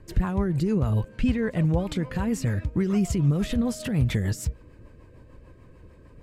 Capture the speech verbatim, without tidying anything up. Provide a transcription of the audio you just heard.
Power duo Peter and Walter Kaiser release Emotional Strangers.